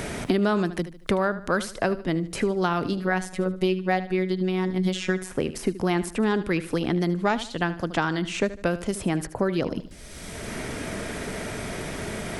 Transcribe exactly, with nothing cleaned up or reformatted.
In a moment, the door burst open to allow egress to a big, red-bearded man in his shirt sleeves who glanced around briefly and then rushed at Uncle John and shook both his hands cordially.